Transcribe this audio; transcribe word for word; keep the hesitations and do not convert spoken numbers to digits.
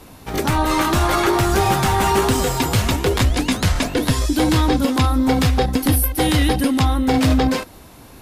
Duman duman, tüstü duman.